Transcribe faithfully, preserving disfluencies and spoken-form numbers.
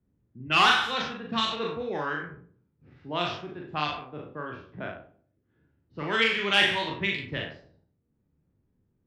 Not flush with the top of the board, flush with the top of the first cut. So we're going to do what I call the pinky test.